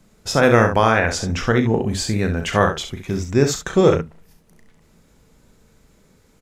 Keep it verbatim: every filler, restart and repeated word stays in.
cite our bias and trade what we see in the charts, because this could